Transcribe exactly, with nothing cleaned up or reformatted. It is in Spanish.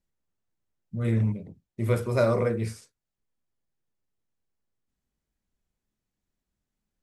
Muy bien. Y fue esposa de dos reyes.